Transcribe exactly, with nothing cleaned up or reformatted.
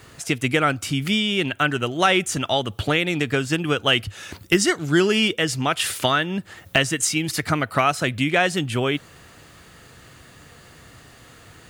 You have to get on T V and under the lights and all the planning that goes into it. Like, is it really as much fun as it seems to come across? Like, do you guys enjoy